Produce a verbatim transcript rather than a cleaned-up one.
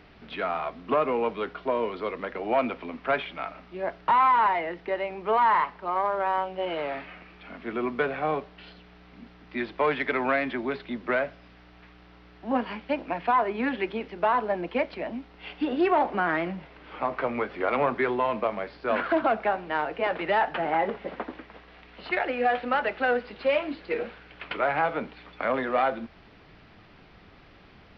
Job. Blood all over the clothes ought to make a wonderful impression on him. Your eye is getting black all around there. Every little bit helps. Do you suppose you could arrange a whiskey breath? Well, I think my father usually keeps a bottle in the kitchen. He, he won't mind. I'll come with you. I don't want to be alone by myself. Oh, come now. It can't be that bad. Surely you have some other clothes to change to. But I haven't. I only arrived in...